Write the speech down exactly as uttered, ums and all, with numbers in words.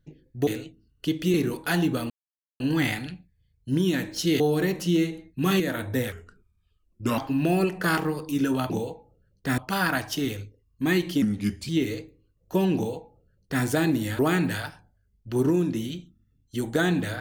ki pyero alip angwen mia acel bore tye mayar adek dok mol kato i lowago apar acel ma i kingi tye Congo, Tanzania, Rwanda, Burundi, Uganda